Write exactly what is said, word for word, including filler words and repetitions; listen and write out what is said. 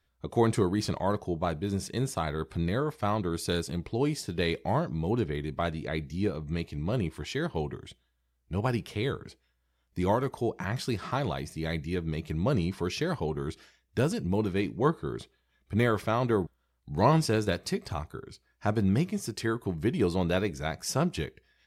According to a recent article by Business Insider, Panera founder says employees today aren't motivated by the idea of making money for shareholders. Nobody cares. The article actually highlights the idea of making money for shareholders doesn't motivate workers. Panera founder Ron says that TikTokers have been making satirical videos on that exact subject.